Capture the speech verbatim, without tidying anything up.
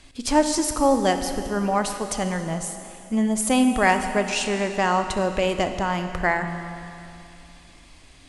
She touched his cold lips with remorseful tenderness, and in the same breath registered a vow to obey that dying prayer.